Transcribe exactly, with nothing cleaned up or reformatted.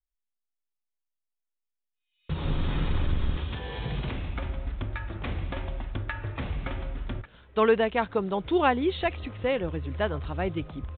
Dans le Dakar comme dans tout rallye, chaque succès est le résultat d'un travail d'équipe.